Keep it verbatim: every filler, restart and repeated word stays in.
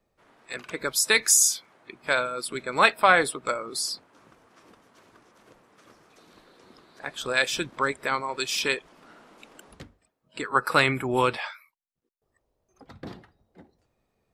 And pick up sticks, because we can light fires with those. Actually, I should break down all this shit. Get reclaimed wood.